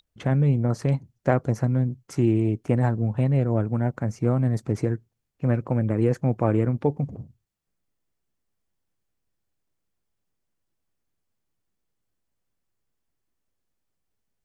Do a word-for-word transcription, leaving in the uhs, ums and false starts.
escuchando y no sé, estaba pensando en si tienes algún género o alguna canción en especial que me recomendarías como para variar un poco.